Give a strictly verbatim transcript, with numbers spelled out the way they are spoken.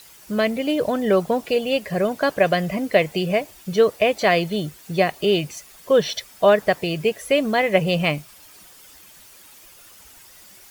मंडली उन लोगों के लिए घरों का प्रबंधन करती है जो एच आई वी या एड्स, कुष्ठ और तपेदिक से मर रहे हैं।